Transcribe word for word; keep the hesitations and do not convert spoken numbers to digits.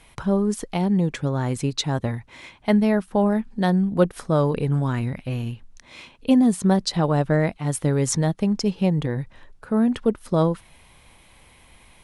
oppose and neutralize each other, and therefore none would flow in wire A. Inasmuch, however, as there is nothing to hinder, current would flow